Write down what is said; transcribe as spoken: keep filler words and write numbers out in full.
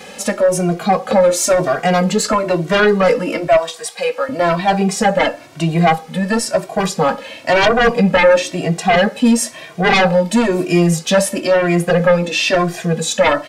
Stickles in the color silver, and I'm just going to very lightly embellish this paper. Now, having said that, do you have to do this? Of course not. And I won't embellish the entire piece. What I will do is just the areas that are going to show through the star.